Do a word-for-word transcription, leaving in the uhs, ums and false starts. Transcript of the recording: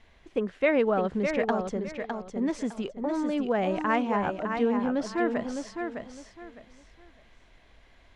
think very well of Mister Elton, Mister Elton, and this is the only way I have of doing him a service.